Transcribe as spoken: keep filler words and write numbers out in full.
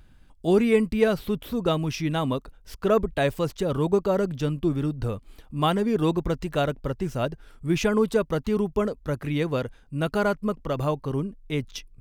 Orientia tsutsugamushi नामक scrub टायफसच्या रोगकारक जंतूविरुद्ध मानवी रोगप्रतिकारक प्रतिसाद विषाणूच्या प्रतिरूपण प्रक्रियेवर नकारात्मक प्रभाव करून एच.